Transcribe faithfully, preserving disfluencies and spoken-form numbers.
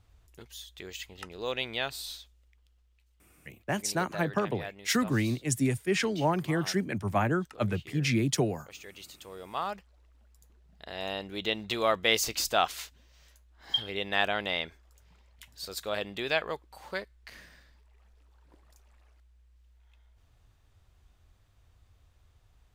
Oops. Do you wish to continue loading? Yes. That's not hyperbole. TruGreen is the official lawn care treatment provider of the P G A Tour. Strategies tutorial mod. And we didn't do our basic stuff. We didn't add our name. So let's go ahead and do that real quick.